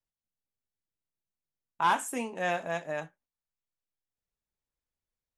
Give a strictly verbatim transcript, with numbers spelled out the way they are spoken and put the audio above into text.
Ah, sim, é, é, é.